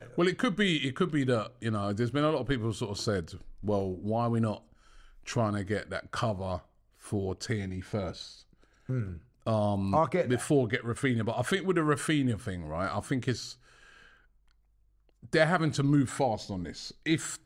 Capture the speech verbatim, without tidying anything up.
Well, it could be. It could be that, you know, there's been a lot of people sort of said, well, why are we not trying to get that cover for Tierney first? Hmm. Um, I'll get before that. get Rafinha. But I think with the Rafinha thing, right? I think it's they're having to move fast on this. If